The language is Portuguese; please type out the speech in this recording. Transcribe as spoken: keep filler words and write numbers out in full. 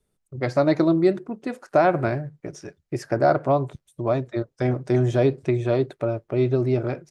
O gajo está naquele ambiente porque teve que estar, não é? Quer dizer, e se calhar, pronto, tudo bem, tem, tem, tem um jeito, tem jeito para, para ir ali a,